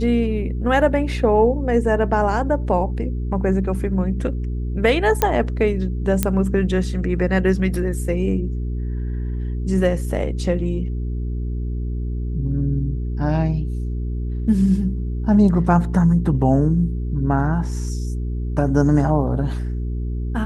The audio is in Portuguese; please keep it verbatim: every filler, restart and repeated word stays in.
de. Não era bem show, mas era balada pop, uma coisa que eu fui muito. Bem nessa época aí dessa música do Justin Bieber, né? dois mil e dezesseis, dezessete ali. Hum, ai, amigo, o papo tá muito bom, mas tá dando minha hora.